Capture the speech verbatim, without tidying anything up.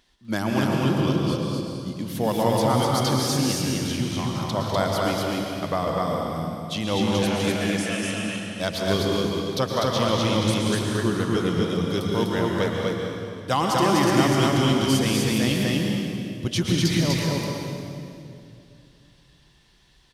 Man, I want to do blues. For a long time, it was Tennessee and UConn. I talked last week about, about Gino being absolutely. Talked about Gino being a great recruiter and building, building a good program. But, but Dawn Staley is not really doing the same thing. But you can tell.